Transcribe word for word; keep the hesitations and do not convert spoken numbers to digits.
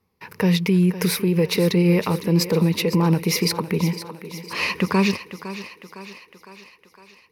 Každý tu svou večeři a ten stromeček má na ty své skupině. Dokáže, dokáže, dokáže, dokáže, dokáže.